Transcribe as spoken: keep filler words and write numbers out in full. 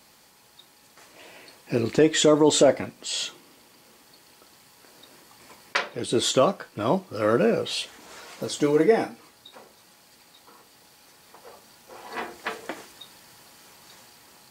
It'll take several seconds. Is this stuck? No, there it is. Let's do it again.